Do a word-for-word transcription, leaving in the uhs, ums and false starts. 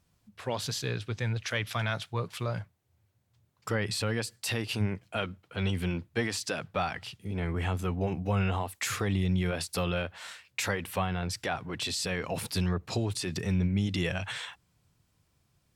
processes within the trade finance workflow. Great. So I guess taking a, an even bigger step back, you know, we have the one, one and a half trillion U S dollar trade finance gap, which is so often reported in the media.